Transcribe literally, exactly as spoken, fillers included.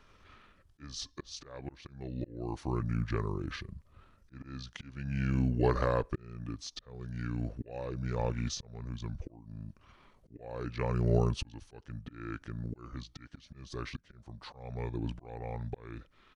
is establishing the lore for a new generation. It is giving you what happened. It's telling you why Miyagi's someone who's important, why Johnny Lawrence was a fucking dick, and where his dickishness actually came from trauma that was brought on by